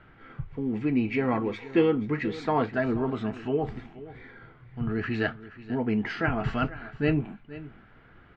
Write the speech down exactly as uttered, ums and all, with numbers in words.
Oh, Vinnie Gerard was third, Bridget Size, David Robertson fourth. Wonder if he's a Robin Trower fan. Then